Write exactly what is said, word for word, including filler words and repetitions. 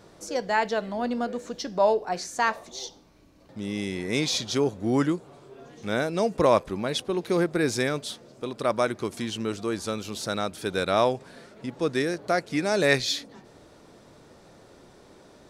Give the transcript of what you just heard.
Sociedade Anônima do Futebol, as S A Fs. Me enche de orgulho, né? Não próprio, mas pelo que eu represento, pelo trabalho que eu fiz nos meus dois anos no Senado Federal e poder estar aqui na Alerj.